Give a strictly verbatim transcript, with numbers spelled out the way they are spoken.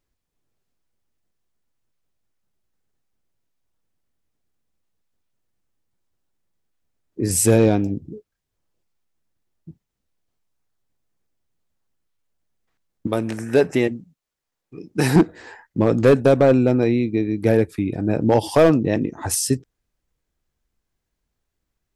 ازاي يعني؟ ما ده ده- يعني ما هو ده ده بقى اللي انا ايه جاي لك فيه. انا مؤخرا يعني حسيت